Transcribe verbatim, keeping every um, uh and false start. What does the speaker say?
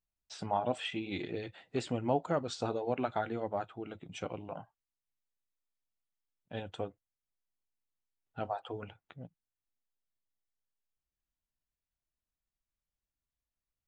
بس ما اعرفش آه، اسم الموقع، بس هدور لك عليه وابعته لك ان شاء الله. ايه اتفضل. هبعته لك.